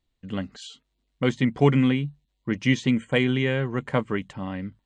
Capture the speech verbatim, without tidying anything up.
links. Most importantly, reducing failure recovery time